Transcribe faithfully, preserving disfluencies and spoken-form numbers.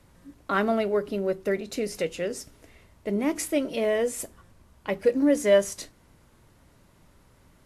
I'm only working with thirty-two stitches. The next thing is I couldn't resist